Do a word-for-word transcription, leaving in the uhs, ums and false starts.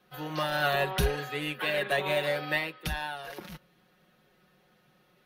Fumar, tú sí que te quieres mezclar.